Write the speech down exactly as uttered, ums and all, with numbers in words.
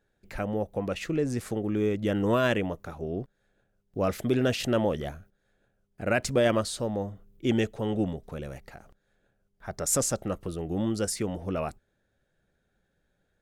ikaamua kwamba shule zifunguliwe Januari mwaka huu wa elfu mbili ishirini na moja. Ratiba ya masomo imekuwa ngumu kueleweka. Hata sasa tunapozungumza sio muhula wa